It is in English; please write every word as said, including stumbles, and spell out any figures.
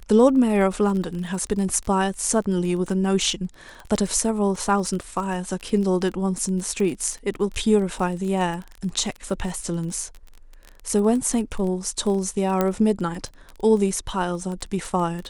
The Lord Mayor of London has been inspired suddenly with the notion that if several thousand fires are kindled at once in the streets, it will purify the air and check the pestilence. So when Saint Paul's tolls the hour of midnight, all these piles are to be fired.